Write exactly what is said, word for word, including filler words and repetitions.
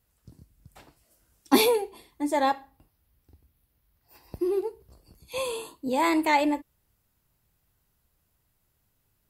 Ang sarap. Yan, kain na.